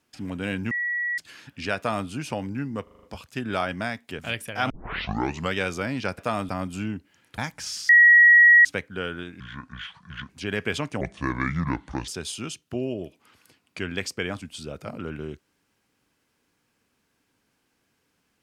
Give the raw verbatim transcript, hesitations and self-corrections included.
Ils m'ont donné un nouveau. J'ai attendu, ils sont venus me porter l'iMac à l'extérieur à... du magasin. J'ai attendu Max. Fait que le, le, j'ai l'impression qu'ils ont travaillé le processus pour que l'expérience utilisateur, le, le